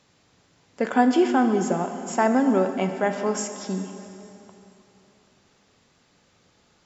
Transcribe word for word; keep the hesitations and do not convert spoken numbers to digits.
D'Kranji Farm Resort, Simon Road and Raffles Quay.